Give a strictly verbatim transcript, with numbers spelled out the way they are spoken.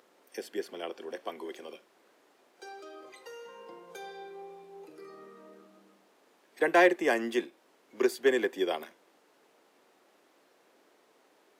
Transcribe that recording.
S B S മലയാളത്തിലൂടെ പങ്കുവയ്ക്കുന്നത്. രണ്ടായിരത്തി അഞ്ചിൽ ബ്രിസ്ബനിലെത്തിയതാണ്.